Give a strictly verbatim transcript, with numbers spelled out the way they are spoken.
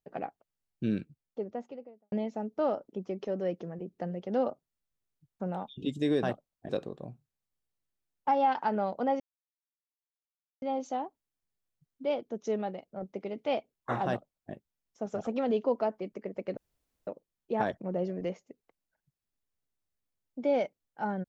だから。うん。けど助けてくれたお姉さんと結局共同駅まで行ったんだけど、その。聞いてきてくれた、はい、ってことあ、いや、あの、同じ電車で途中まで乗ってくれて、あの、はいはい、そうそう、先まで行こうかって言ってくれたけど、いや、はい、もう大丈夫ですって言って。で、あの、